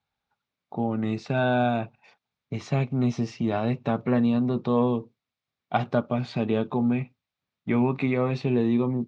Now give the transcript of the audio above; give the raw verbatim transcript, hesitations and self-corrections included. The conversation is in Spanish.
con esa, esa necesidad de estar planeando todo, hasta pasaría a comer. Yo porque yo a veces le digo a mi